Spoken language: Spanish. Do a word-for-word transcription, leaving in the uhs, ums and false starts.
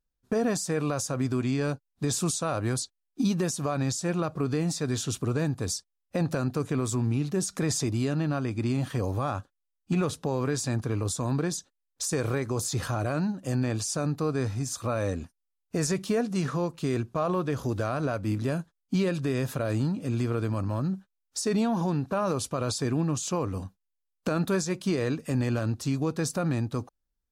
perecer la sabiduría de sus sabios y desvanecer la prudencia de sus prudentes, en tanto que los humildes crecerían en alegría en Jehová, y los pobres entre los hombres se regocijarán en el Santo de Israel. Ezequiel dijo que el palo de Judá, la Biblia, y el de Efraín, el libro de Mormón, serían juntados para ser uno solo. Tanto Ezequiel en el Antiguo Testamento